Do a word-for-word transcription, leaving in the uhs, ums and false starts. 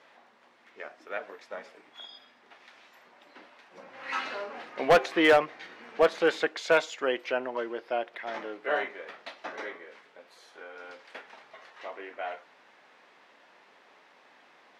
Yeah, so that works nicely. And what's the um, what's the success rate generally with that kind of? Very um, good, very good. That's uh, probably about